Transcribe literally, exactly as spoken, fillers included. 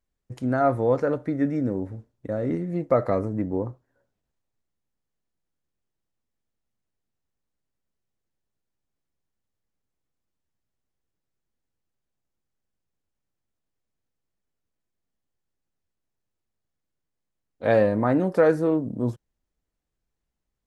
Que na volta ela pediu de novo. E aí vim pra casa de boa. É, mas não traz o- os